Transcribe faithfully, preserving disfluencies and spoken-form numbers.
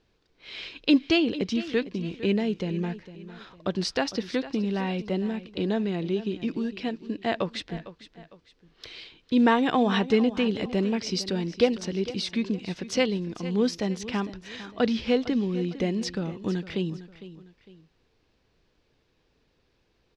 En del af de flygtninge ender i Danmark, og den største flygtningelejr i Danmark ender med at ligge i udkanten af Oksbøl. I mange år har denne del af Danmarks historien gemt sig lidt i skyggen af fortællingen om modstandskamp og de heltemodige danskere under krigen.